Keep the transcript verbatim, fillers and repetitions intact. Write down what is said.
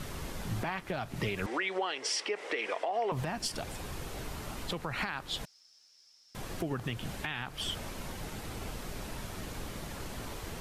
backup data, rewind, skip data, all of that stuff. So perhaps forward-thinking apps